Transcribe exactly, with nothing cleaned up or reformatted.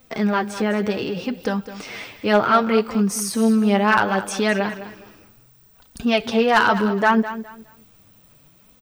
en la tierra de Egipto, y el hambre consumirá la tierra, y aquella abundancia